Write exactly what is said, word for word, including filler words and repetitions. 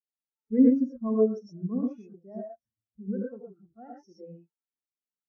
Rios' poems' emotional depth, political complexity,